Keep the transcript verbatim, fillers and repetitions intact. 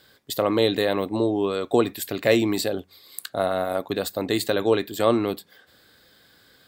mis tal on meelde jäänud muu koolitustel käimisel, kuidas ta on teistele koolitusi andnud.